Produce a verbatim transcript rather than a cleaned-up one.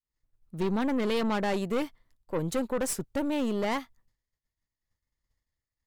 விமான நிலையமாடா இது? கொஞ்சம் கூட சுத்தமே இல்ல.